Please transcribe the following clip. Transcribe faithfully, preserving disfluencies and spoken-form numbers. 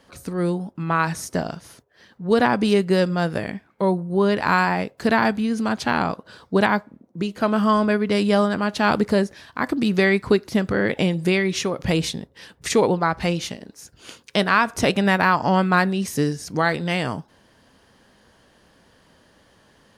through my stuff. Would I be a good mother? Or would I, could I abuse my child? Would I be coming home every day yelling at my child? Because I can be very quick tempered and very short patient, short with my patience. And I've taken that out on my nieces right now.